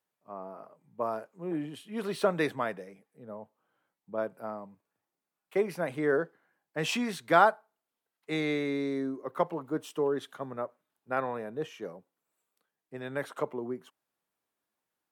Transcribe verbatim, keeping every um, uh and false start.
Uh, but usually Sunday's my day, you know. But um, Katie's not here, and she's got a a couple of good stories coming up, not only on this show, in the next couple of weeks.